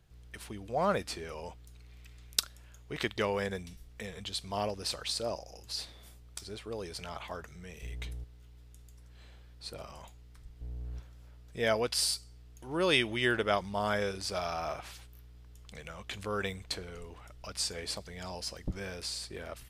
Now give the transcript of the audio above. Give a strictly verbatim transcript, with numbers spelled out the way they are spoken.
if we wanted to, we could go in and, and just model this ourselves, because this really is not hard to make. So yeah, what's really weird about Maya's uh, you know, converting to, let's say, something else like this, yeah,